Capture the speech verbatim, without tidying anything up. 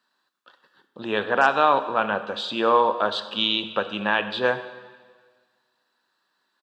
Li agrada la natació, esquí, patinatge.